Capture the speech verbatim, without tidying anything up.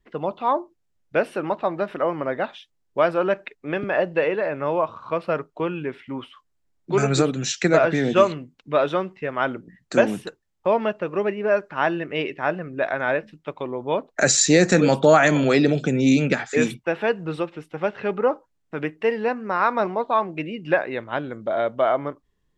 في مطعم، بس المطعم ده في الاول ما نجحش، وعايز اقول لك مما ادى الى ان هو خسر كل فلوسه، كل لا بس فلوسه. برضه مشكله بقى كبيره دي. جنط، بقى جنط يا معلم. بس دود، هو من التجربة دي بقى اتعلم ايه؟ اتعلم لا انا عرفت التقلبات، اساسيات واست... المطاعم اه وايه اللي ممكن ينجح فيه. استفاد بالظبط، استفاد خبرة. فبالتالي لما عمل مطعم جديد، لا يا معلم بقى بقى من